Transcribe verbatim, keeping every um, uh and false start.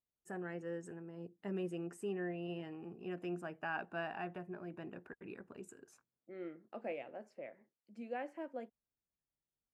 sunrises and ama- amazing scenery and, you know, things like that. But I've definitely been to prettier places. Mm, okay, yeah, that's fair. Do you guys have like